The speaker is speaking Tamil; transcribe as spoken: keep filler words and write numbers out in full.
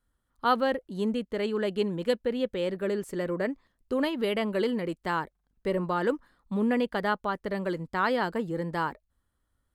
அவர் இந்தித் திரையுலகின் மிகப்பெரிய பெயர்களில் சிலருடன் துணை வேடங்களில் நடித்தார், பெரும்பாலும் முன்னணி கதாபாத்திரங்களின் தாயாக இருந்தார்.